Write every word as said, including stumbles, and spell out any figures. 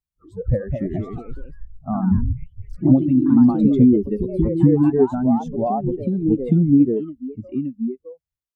parachuters. Um, one thing to keep in mind too is that if two leaders on your squad, the team leader is in a vehicle.